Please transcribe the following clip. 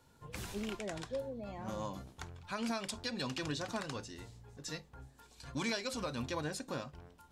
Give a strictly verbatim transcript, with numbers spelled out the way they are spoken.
이거 영게임이네요. 어, 항상 첫 게임은 영게임으로 시작하는 거지. 그치? 우리가 이겼어도 난 영게임 먼저 했을 거야.